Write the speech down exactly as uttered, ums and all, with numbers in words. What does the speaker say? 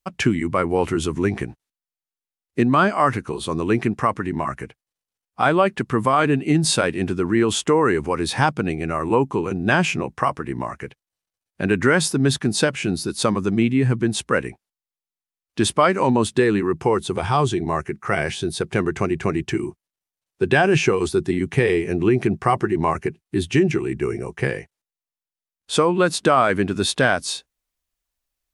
Brought to you by Walters of Lincoln. In my articles on the Lincoln property market, I like to provide an insight into the real story of what is happening in our local and national property market and address the misconceptions that some of the media have been spreading. Despite almost daily reports of a housing market crash since September twenty twenty-two, the data shows that the U K and Lincoln property market is gingerly doing okay. So let's dive into the stats.